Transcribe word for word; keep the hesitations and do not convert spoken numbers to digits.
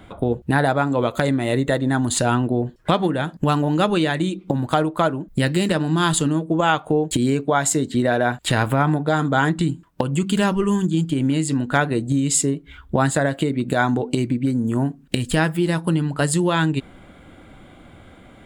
n'alaba nga Wakayima yali talina musango. Wabula Wango nga bwe yali omukalukalu yagenda mu maaso n'okubaako kye yeekwasa ekirala. Kyava amugamba nti ojjukira bulungi nti emyezi mukaaga egiyise wansalako ebigambo ebibye ennyo ekyaviirako ne mukazi wange